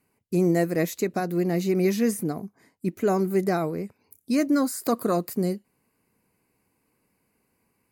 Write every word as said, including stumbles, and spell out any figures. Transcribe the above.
Inne wreszcie padły na ziemię żyzną i plon wydały, jedno stokrotny,